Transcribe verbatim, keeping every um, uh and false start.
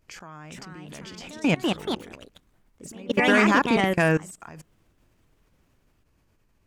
try, try to be vegetarian for a week. This made me very happy because I've